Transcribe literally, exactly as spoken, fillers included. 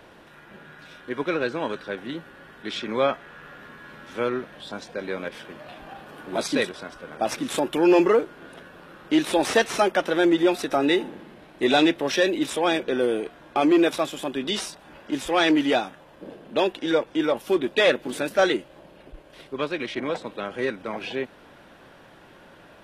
Mais pour quelle raison, à votre avis, les Chinois veulent s'installer en Afrique? Ou essaient de s'installer? Parce qu'ils sont trop nombreux. Ils sont sept cent quatre-vingts millions cette année. Et l'année prochaine, ils seront, le, en mille neuf cent soixante-dix, ils seront un milliard. Donc il leur, il leur faut de terre pour s'installer. Vous pensez que les Chinois sont un réel danger